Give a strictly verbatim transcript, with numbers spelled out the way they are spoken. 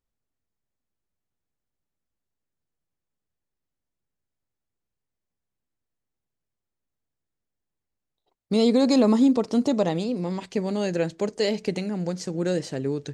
Mira, yo creo que lo más importante para mí, más más que bono de transporte, es que tengan buen seguro de salud.